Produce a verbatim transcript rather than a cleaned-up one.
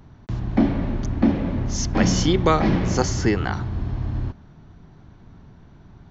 спасибо за сына.